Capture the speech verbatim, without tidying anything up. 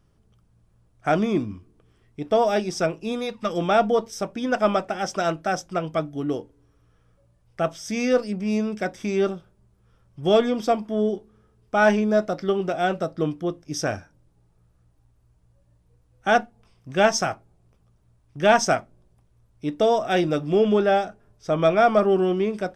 Hamim. Ito ay isang init na umabot sa pinakamataas na antas ng paggulo. Tafsir Ibn Kathir, Volume ten, Pahina tatlong daan tatlumput isa. At gasak. Gasak. Ito ay nagmumula sa mga maruruming